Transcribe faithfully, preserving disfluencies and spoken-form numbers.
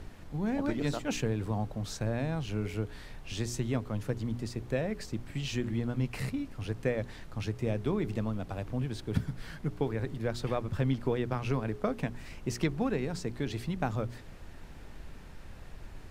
Oui, ouais, bien sûr, je suis allé le voir en concert, je, je, j'essayais encore une fois d'imiter ses textes, et puis je lui ai même écrit quand j'étais, quand j'étais ado. Évidemment, il ne m'a pas répondu, parce que le, le pauvre, il devait recevoir à peu près mille courriers par jour à l'époque. Et ce qui est beau d'ailleurs, c'est que j'ai fini par... Euh,